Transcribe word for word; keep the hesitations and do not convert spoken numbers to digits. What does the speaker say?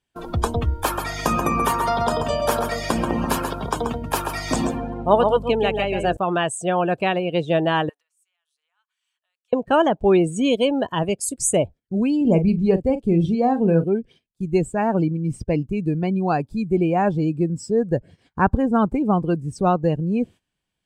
On retrouve Kim Lacaille aux informations locales et régionales. Kim, la poésie rime avec succès. Oui, la bibliothèque J R L'Heureux, qui dessert les municipalités de Maniwaki, Déléage et Egan-Sud, a présenté vendredi soir dernier